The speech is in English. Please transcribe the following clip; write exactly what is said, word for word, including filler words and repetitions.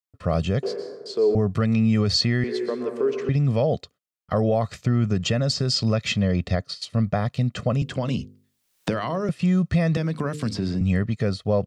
projects, so we're bringing you a series from the First Reading Vault, our walk through the Genesis lectionary texts from back in twenty twenty. There are a few pandemic references in here because, well,